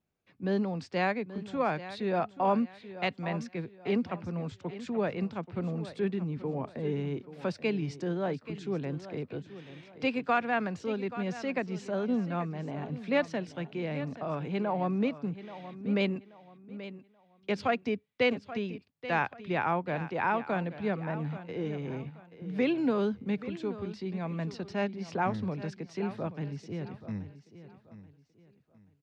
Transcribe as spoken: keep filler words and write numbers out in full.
med nogle stærke kulturaktører om, at man skal ændre på nogle strukturer, ændre på nogle støtteniveauer øh, forskellige steder i kulturlandskabet. Det kan godt være, at man sidder lidt mere sikkert i sadlen, når man er en flertalsregering og hen over midten, men, men jeg tror ikke, det er den del, der bliver afgørende. Det afgørende bliver, om man øh, vil noget med kulturpolitikken, om man så tager de slagsmål, der skal til for at realisere det. Mm.